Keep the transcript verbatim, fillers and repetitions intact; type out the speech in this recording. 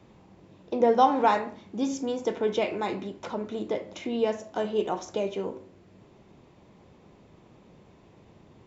in the long run this means the project might be completed three years ahead of schedule